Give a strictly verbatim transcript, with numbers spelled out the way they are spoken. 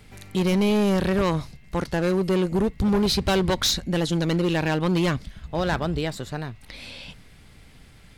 Irene Herrero, portaveu del grup municipal Vox de l'Ajuntament de Vila-real. Bon dia. Hola, bon dia, Susana.